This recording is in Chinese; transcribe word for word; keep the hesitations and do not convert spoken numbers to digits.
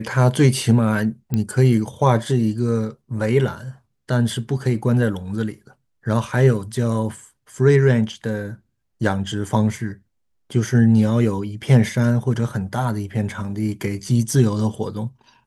它最起码你可以画制一个围栏，但是不可以关在笼子里的。然后还有叫 free range 的养殖方式，就是你要有一片山或者很大的一片场地给鸡自由的活动。